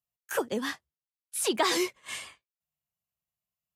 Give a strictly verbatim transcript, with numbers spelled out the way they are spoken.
これは違う。